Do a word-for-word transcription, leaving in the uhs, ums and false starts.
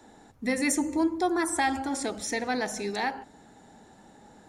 Desde su punto más alto se observa la ciudad.